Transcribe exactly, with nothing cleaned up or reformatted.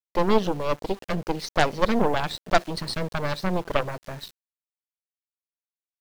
tema isomètric en cristalls granulars de fins a centenars de micròmetres.